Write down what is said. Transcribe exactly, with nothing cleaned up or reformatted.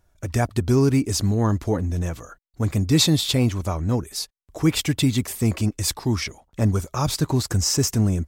Adaptability is more important than ever. When conditions change without notice, quick strategic thinking is crucial. And with obstacles consistently impending,